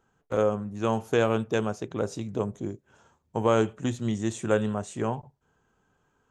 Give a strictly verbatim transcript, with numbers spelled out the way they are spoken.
euh, disons, faire un thème assez classique. Donc, euh, on va plus miser sur l'animation.